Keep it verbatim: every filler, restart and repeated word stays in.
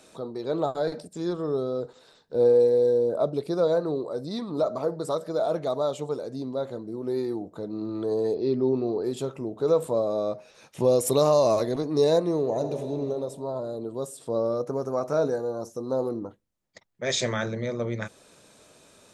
كان بيغني حاجات كتير آه، آه، قبل كده يعني وقديم. لا بحب ساعات كده ارجع بقى اشوف القديم بقى كان بيقول ايه، وكان آه، ايه لونه وايه شكله وكده. ف فصراحة عجبتني يعني، وعندي فضول ان انا اسمعها يعني. بس فتبقى تبعتها لي يعني، انا هستناها منك. ماشي يا معلم، يلا بينا.